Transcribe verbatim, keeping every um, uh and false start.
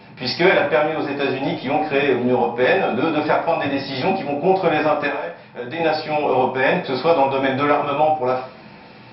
puisqu'elle a permis aux États-Unis, qui ont créé l'Union européenne, de, de faire prendre des décisions qui vont contre les intérêts des nations européennes, que ce soit dans le domaine de l'armement pour la